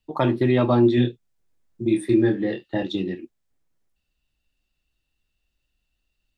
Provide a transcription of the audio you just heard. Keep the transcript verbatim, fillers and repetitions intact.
kaliteli yabancı bir filme bile tercih ederim.